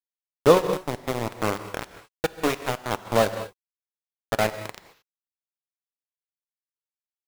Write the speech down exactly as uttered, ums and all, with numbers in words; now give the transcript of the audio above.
Those